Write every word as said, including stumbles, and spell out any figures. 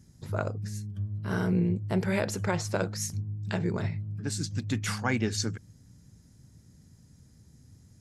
folks, um, and perhaps oppressed folks everywhere. This is the detritus of